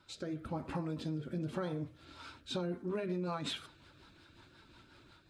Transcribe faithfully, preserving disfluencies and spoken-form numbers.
stayed quite prominent in the, in the frame. So really nice.